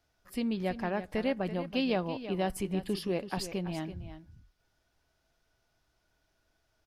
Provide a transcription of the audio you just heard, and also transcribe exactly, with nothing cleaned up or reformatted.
zortzi mila karaktere baino gehiago idatzi dituzue azkenean.